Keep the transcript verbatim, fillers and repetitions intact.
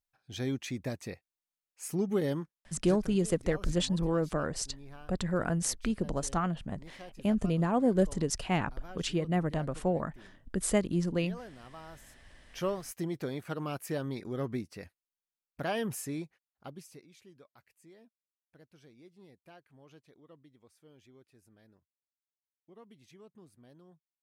že ju čítate. Sľubujem, as guilty as if their positions were reversed. But to her unspeakable astonishment, Anthony not only lifted his cap, which he had never done before, but said easily, Čo s týmito informáciami urobíte? Prajem si, aby ste išli do akcie, pretože jedine tak môžete urobiť vo svojom živote zmenu. Urobiť životnú zmenu